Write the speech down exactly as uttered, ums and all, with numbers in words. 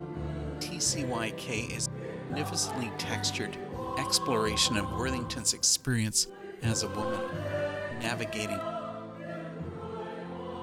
T C Y K is a magnificently textured exploration of Worthington's experience as a woman navigating